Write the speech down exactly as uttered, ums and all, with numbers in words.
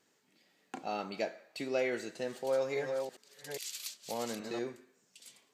Um, you got two layers of tinfoil here, one and two.